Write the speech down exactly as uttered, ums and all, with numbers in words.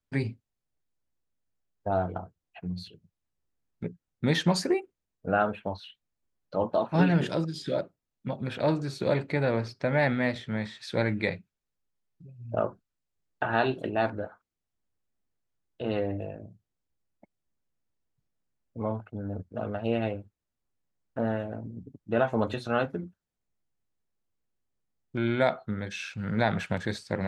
مصري. لا لا مش مصري. مش مصري. لا مش مصري. انت قلت اه انا مش افريقي. قصدي السؤال. م- مش قصدي السؤال كده، بس تمام ماشي ماشي السؤال الجاي. طب هل اللاعب ده آه ممكن، لا ما هي هي آه بيلعب في مانشستر يونايتد؟ لا مش لا مش مانشستر.